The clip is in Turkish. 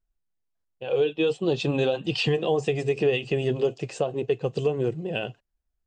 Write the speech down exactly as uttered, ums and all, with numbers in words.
Ya öyle diyorsun da şimdi ben iki bin on sekizdeki ve iki bin yirmi dörtteki sahneyi pek hatırlamıyorum ya.